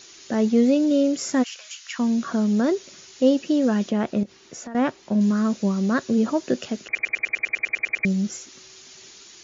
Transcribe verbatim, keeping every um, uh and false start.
by using names such as Chong Herman, A P Rajah, and Syed Omar Muhammad. We hope to capture names.